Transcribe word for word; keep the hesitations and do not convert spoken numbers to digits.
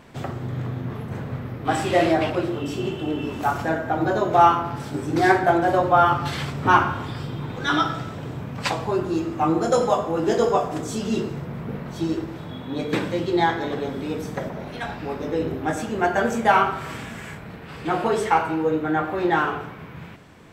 मसीदने अखोई पुंसी Tungi doctor तंगदौबा engineer तंगदौबा हा पुनमक अखोई की तंगदौबा ओइगदौबा पुंसीगी सी मेट्रिक तगिना इलेवन ट्वेल्व सिदा इन ओइगदोइ मसीगी मतमसिदा नखोई साथी ओरिबा नखोइना